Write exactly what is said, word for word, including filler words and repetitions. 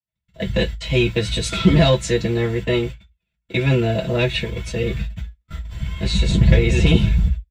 like the tape is just melted and everything. Even the electrical tape. It's just crazy.